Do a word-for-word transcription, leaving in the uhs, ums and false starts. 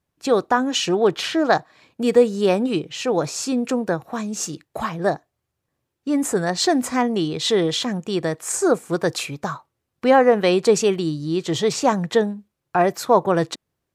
就当食物吃了，你的言语是我心中的欢喜快乐。因此呢，圣餐礼是上帝的赐福的渠道。不要认为这些礼仪只是象征，而错过了